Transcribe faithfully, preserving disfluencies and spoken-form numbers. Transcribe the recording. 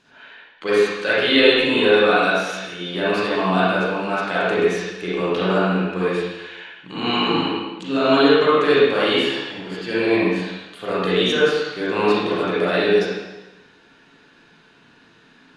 Pues aquí hay infinidad de bandas y ya no se llaman bandas, son más cárteles que controlan pues mm, la mayor parte del país en cuestiones fronterizas, que es lo más importante para ellos.